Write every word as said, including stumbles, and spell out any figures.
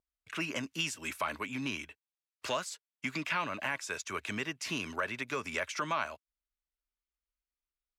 quickly and easily find what you need. Plus, you can count on access to a committed team ready to go the extra mile